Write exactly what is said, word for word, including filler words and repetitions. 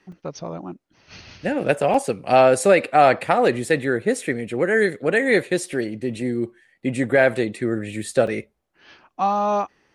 that's how that went. No, that's awesome. Uh, so like uh, college, you said you're a history major. What area, what area of history did you did you gravitate to, or did you study? Uh,